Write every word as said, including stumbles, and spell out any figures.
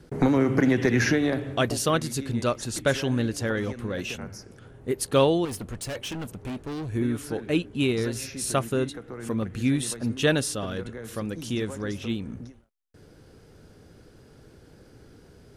I decided to conduct a special military operation. Its goal is the protection of the people who, for eight years, suffered from abuse and genocide from the Kiev regime.